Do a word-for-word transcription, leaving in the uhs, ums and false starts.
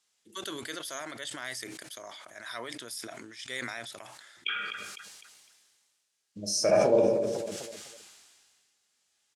كتب وكده بصراحة ما جاش معايا سكة بصراحة، يعني حاولت بس لأ مش جاي معايا بصراحة. الصراحة برضه